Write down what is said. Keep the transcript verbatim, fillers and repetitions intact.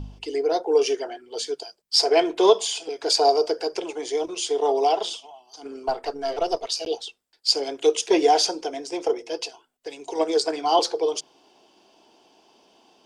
equilibrar ecològicament la ciutat. Sabem tots que s'ha detectat transmissions irregulars en mercat negre de parcel·les. Sabem tots que hi ha assentaments d'infrahabitatge. Tenim colònies d'animals que poden